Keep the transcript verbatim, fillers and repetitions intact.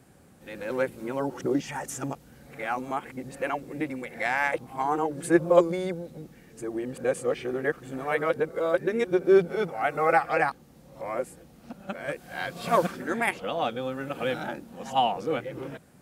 Để với những lúc đối sai sama kayak mah kita sedang udah di mega mana usut bali sewim sudah social deh sudah mereka dan itu itu ada ada ada bos 小吃嘛，是啊，那我们那好嘞，我操，是吧？